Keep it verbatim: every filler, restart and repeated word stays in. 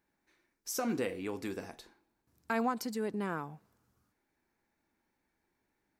Someday you'll do that. I want to do it now.